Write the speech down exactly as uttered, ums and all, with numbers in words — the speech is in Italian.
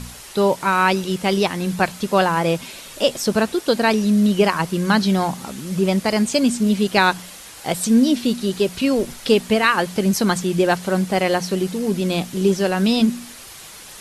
agli italiani in particolare e soprattutto tra gli immigrati. Immagino diventare anziani significa eh, significhi che più che per altri, insomma, si deve affrontare la solitudine, l'isolamento